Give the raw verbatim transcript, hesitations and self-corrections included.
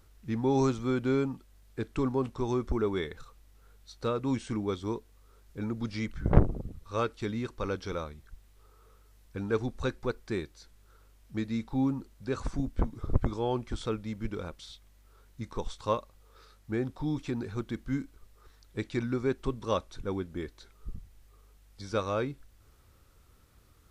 Vi mohez veuden et tolmant correux pour la wer. Stado sul oiseau, elle ne bougeait plus. Rad kalir par la jalai. Elle n'avoue près pas de tête. Mais des counes d'air fou plus, plus grande que celle début de Haps. Il corstra, mais un coup qui n'était plus et qu'elle levait toute droite la ouette bête. Des arailles,